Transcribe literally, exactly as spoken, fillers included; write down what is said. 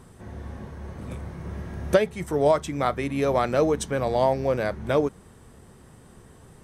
Thank you for watching my video. I know it's been a long one. I know it